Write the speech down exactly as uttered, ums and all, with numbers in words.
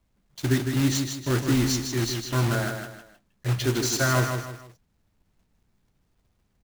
To the east-northeast is Fermat, and to the south